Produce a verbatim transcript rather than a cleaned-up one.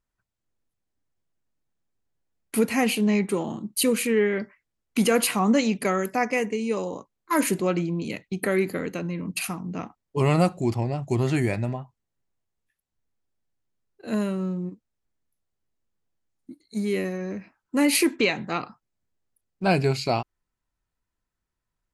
不太是那种，就是比较长的一根儿，大概得有二十多厘米，一根儿一根儿的那种长的。我说那骨头呢？骨头是圆的吗？嗯，也那是扁的。那就是啊，